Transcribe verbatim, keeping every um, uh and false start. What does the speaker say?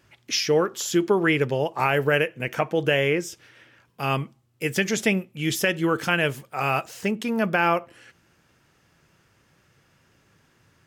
Short, super readable. I read it in a couple days. Um, it's interesting. You said you were kind of uh, thinking about